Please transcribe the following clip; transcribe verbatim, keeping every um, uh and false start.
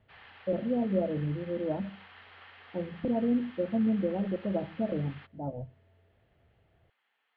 Herrialdearen hiriburua aintziraren hego-mendebaldeko bazterrean dago.